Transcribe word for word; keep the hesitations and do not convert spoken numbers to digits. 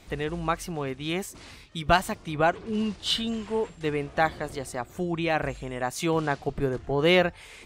tener un máximo de diez y vas a activar un chingo de ventajas, ya sea furia, regeneración, acopio de poder,